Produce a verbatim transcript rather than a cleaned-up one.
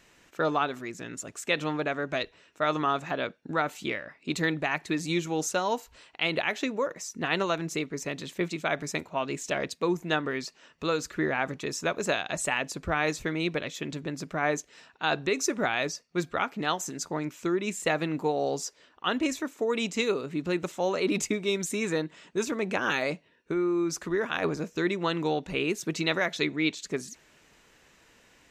for a lot of reasons, like schedule and whatever, but Varlamov had a rough year. He turned back to his usual self, and actually worse. nine eleven save percentage, fifty-five percent quality starts, both numbers below his career averages. So that was a, a sad surprise for me, but I shouldn't have been surprised. A big surprise was Brock Nelson scoring thirty-seven goals, on pace for forty-two if he played the full eighty-two game season. This from a guy whose career high was a thirty-one goal pace, which he never actually reached because